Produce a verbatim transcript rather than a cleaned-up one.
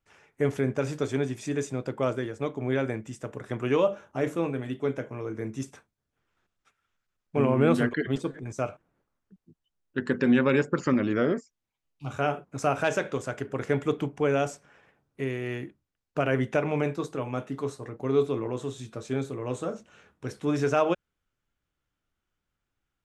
enfrentar situaciones difíciles si no te acuerdas de ellas, ¿no? Como ir al dentista, por ejemplo. Yo ahí fue donde me di cuenta con lo del dentista. Bueno, al Mm, menos lo ya que que, me hizo pensar. de que tenía varias personalidades. Ajá, o sea, ajá, exacto. O sea, que por ejemplo tú puedas, eh, para evitar momentos traumáticos o recuerdos dolorosos o situaciones dolorosas, pues tú dices, ah, bueno,